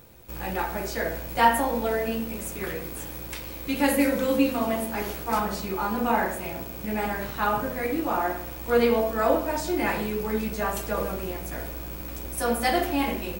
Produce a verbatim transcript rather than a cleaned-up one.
I'm not quite sure. That's a learning experience. Because there will be moments, I promise you, on the bar exam, no matter how prepared you are, where they will throw a question at you where you just don't know the answer. So instead of panicking,